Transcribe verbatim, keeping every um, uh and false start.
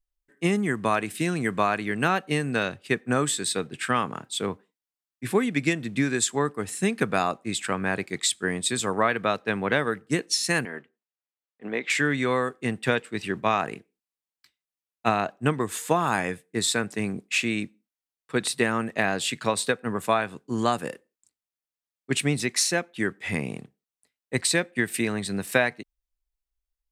in your body, feeling your body. You're not in the hypnosis of the trauma. So before you begin to do this work or think about these traumatic experiences or write about them, whatever, get centered and make sure you're in touch with your body. Uh, number five is something she puts down as, she calls step number five, love it, which means accept your pain, accept your feelings and the fact that